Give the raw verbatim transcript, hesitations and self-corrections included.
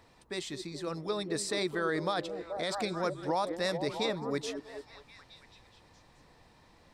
Suspicious. He's unwilling to say very much, asking what brought them to him, which